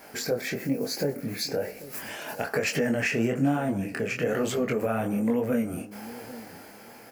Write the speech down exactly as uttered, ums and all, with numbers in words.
všechny ostatní vztahy a každé naše jednání, každé rozhodování, mluvení